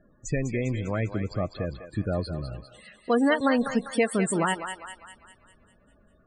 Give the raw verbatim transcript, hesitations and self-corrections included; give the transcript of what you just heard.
ten games and ranked in the top ten, two thousand nine. Wasn't that line click here from the last?